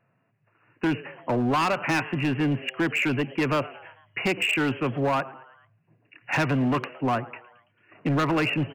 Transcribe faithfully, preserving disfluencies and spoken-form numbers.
There's a lot of passages in Scripture that give us pictures of what heaven looks like. In Revelation